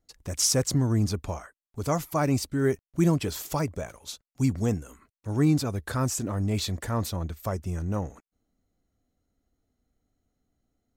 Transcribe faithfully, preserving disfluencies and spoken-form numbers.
that sets Marines apart. With our fighting spirit, we don't just fight battles, we win them. Marines are the constant our nation counts on to fight the unknown.